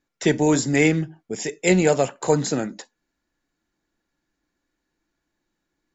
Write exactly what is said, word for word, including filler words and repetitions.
Thibault's name with any other consonant.